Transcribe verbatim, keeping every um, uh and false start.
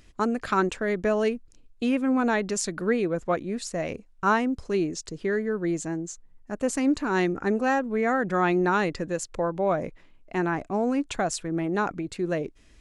On the contrary, Billy, even when I disagree with what you say, I'm pleased to hear your reasons. At the same time, I'm glad we are drawing nigh to this poor boy, and I only trust we may not be too late.